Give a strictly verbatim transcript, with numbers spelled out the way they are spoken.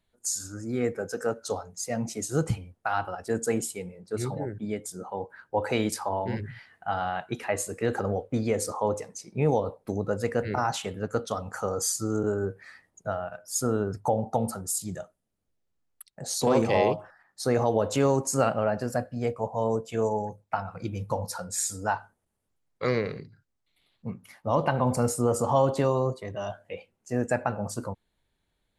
职业的这个转向其实是挺大的啦，就是这一些年，就从我毕业之后，嗯、我可以从、嗯、呃一开始，就可能我毕业的时候讲起，因为我读的这个大学的这个专科是、嗯、呃是工工程系的，所以哦。Okay. 所以哦，我就自然而然就在毕业过后就当了一名工程师啊。嗯嗯，然后当工程师的时候就觉得，哎，就是在办公室工